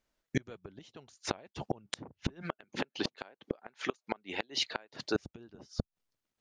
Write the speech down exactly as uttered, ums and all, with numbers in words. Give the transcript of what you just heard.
Über Belichtungszeit und Filmempfindlichkeit beeinflusst man die Helligkeit des Bildes.